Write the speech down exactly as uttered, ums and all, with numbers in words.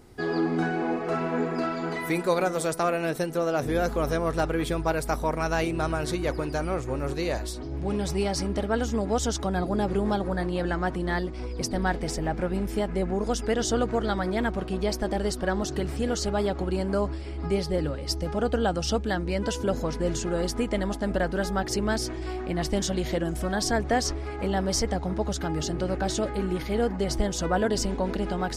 cinco grados hasta ahora en el centro de la ciudad. Conocemos la previsión para esta jornada. Inma Mansilla, cuéntanos, buenos días. Buenos días. Intervalos nubosos con alguna bruma, alguna niebla matinal este martes en la provincia de Burgos, pero solo por la mañana, porque ya esta tarde esperamos que el cielo se vaya cubriendo desde el oeste. Por otro lado, soplan vientos flojos del suroeste y tenemos temperaturas máximas en ascenso ligero en zonas altas, en la meseta con pocos cambios. En todo caso, el ligero descenso. Valores en concreto máximos